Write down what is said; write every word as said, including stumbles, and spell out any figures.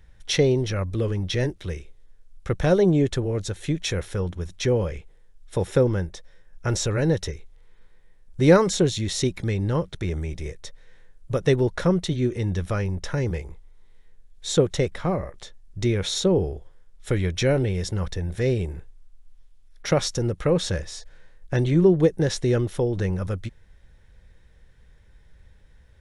change are blowing gently, propelling you towards a future filled with joy, fulfillment, and serenity. The answers you seek may not be immediate, but they will come to you in divine timing. So take heart, dear soul, for your journey is not in vain. Trust in the process, and you will witness the unfolding of a beautiful